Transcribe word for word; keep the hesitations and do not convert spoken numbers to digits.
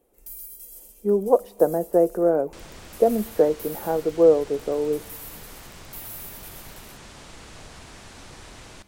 You'll watch them as they grow, demonstrating how the world is always